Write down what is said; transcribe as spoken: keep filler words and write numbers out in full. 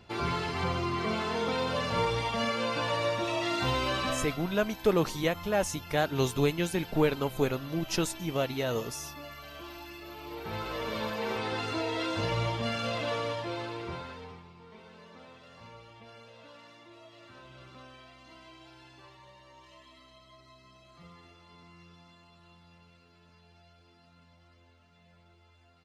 Según la mitología clásica, los dueños del cuerno fueron muchos y variados.